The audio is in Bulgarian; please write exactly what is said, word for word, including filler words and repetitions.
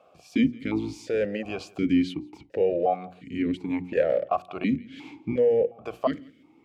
си, казва се Media Studies от Пол Лонг и още някакви автори, но де факт